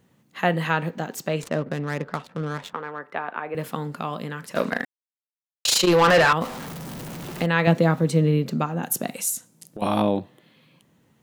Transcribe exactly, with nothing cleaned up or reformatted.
had had that space open right across from the restaurant I worked at. I get a phone call in October. She wanted out, and I got the opportunity to buy that space. Wow.